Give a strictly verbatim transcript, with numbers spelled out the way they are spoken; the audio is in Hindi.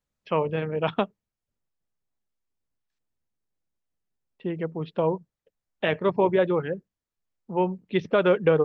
अच्छा हो जाए मेरा। ठीक है, पूछता हूँ। एक्रोफोबिया जो है वो किसका डर डर